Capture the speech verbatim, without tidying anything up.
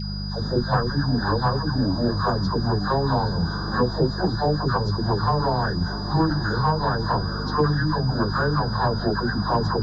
从台ไปอยู่แล้วย้ายไปอยู่รวมกันจำนวนเก้ารายแล้วพบคนเฝ้ากระดังจำนวนห้ารายด้วยอยู่ในห้ารายค่ะเจ้าหน้าที่ตำรวจได้นำพาตัวไปอยู่ตาม